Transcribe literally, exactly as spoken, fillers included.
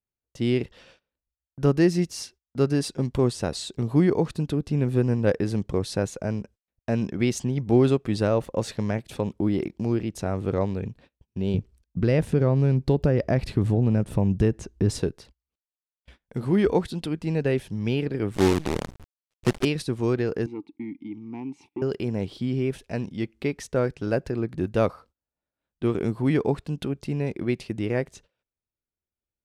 Teer. Dat is iets, dat is een proces. Een goede ochtendroutine vinden, dat is een proces. En, en wees niet boos op jezelf als je merkt van, oei, ik moet er iets aan veranderen. Nee, blijf veranderen totdat je echt gevonden hebt van, dit is het. Een goede ochtendroutine, dat heeft meerdere voordelen. Het eerste voordeel is dat u immens veel energie heeft en je kickstart letterlijk de dag. Door een goede ochtendroutine weet je direct